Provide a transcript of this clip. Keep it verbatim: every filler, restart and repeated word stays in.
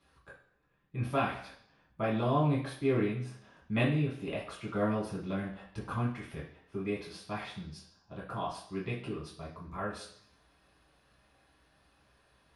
In fact, by long experience, many of the extra girls had learned to counterfeit the latest fashions at a cost ridiculous by comparison.